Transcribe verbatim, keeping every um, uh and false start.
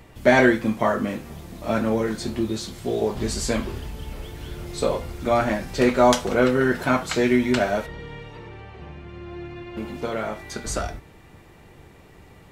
battery compartment uh, in order to do this full disassembly. So go ahead and take off whatever compensator you have. You can throw that off to the side.